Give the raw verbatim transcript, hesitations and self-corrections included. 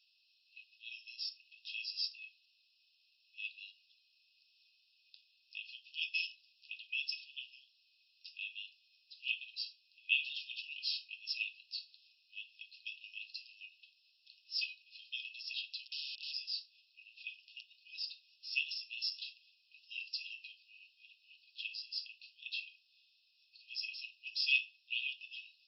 I pray this in Jesus' name. Amen. Thank you for doing that. Pray the winds of your heart. Amen. It's great news. And the angels rejoice when this happens, when you commit your life to the Lord. So if you've made a decision to follow Jesus, or if you have a prayer request, send us a message. We'd love to help you grow in your walk with Jesus and encourage you. You can visit us on our website right here below.